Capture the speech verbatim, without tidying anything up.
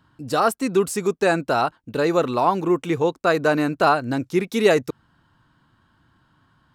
ಜಾಸ್ತಿ ದುಡ್ಡ್ ಸಿಗುತ್ತೆ ಅಂತ ಡ್ರೈವರ್ ಲಾಂಗ್ ರೂಟ್ಲಿ ಹೋಗ್ತಾ ಇದ್ದಾನೆ ಅಂತ ನಂಗ್ ಕಿರ್ಕಿರಿ ಆಯ್ತು.